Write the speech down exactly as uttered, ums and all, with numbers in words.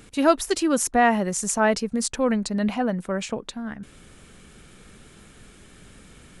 She hopes that he will spare her the society of Miss Torrington and Helen for a short time.